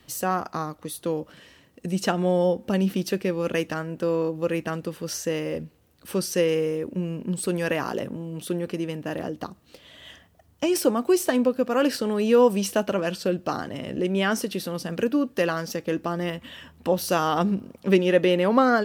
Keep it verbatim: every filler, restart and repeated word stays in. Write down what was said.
a questo, diciamo, panificio che vorrei tanto, vorrei tanto fosse, fosse un, un sogno reale, un sogno che diventa realtà. E insomma, questa in poche parole sono io vista attraverso il pane. Le mie ansie ci sono sempre tutte, l'ansia che il pane possa venire bene o male,